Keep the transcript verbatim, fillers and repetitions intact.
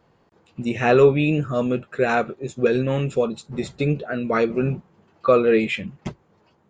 The Halloween hermit crab is well known for its distinct and vibrant coloration.